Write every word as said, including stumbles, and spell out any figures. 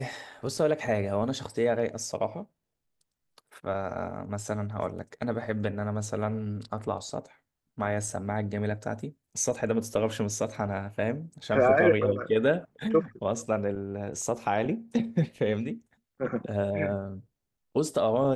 بص اقول لك حاجه، هو انا شخصيه رايقه الصراحه. فمثلا هقول لك انا بحب ان انا مثلا اطلع على السطح معايا السماعه الجميله بتاعتي. السطح ده ما تستغربش من السطح، انا فاهم عشان أنا في عارف قريه أنا وكده. شفت. واصلا ال- السطح عالي فاهمني. آه وسط